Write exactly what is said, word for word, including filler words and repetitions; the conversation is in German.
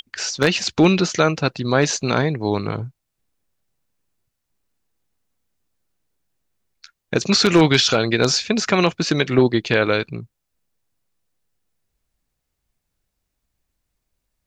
Welches Bundesland hat die meisten Einwohner? Jetzt musst du logisch rangehen. Also ich finde, das kann man noch ein bisschen mit Logik herleiten.